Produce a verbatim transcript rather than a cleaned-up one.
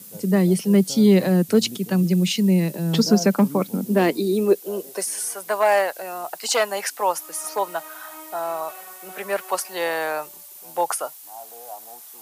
Да, если найти э, точки там, где мужчины э, чувствуют себя комфортно. Да, и им, то есть создавая, э, отвечая на их спрос, то есть условно, э, например, после бокса.